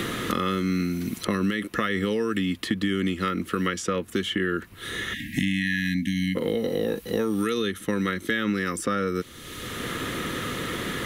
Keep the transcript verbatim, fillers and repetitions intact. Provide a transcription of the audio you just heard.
um, or make priority to do any hunting for myself this year, and or, or really for my family outside of the